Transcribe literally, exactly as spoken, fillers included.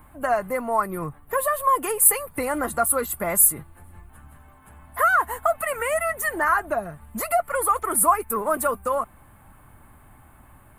Nada, demônio. Eu já esmaguei centenas da sua espécie. Ah, o primeiro de nada. Diga pros outros oito onde eu tô.